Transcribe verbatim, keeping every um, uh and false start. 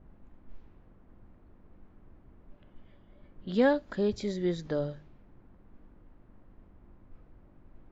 я кэти звезда